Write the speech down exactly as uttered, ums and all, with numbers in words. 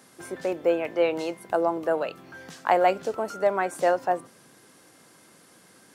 anticipate their, their needs along the way. I like to consider myself as